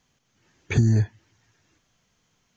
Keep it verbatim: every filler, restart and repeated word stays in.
P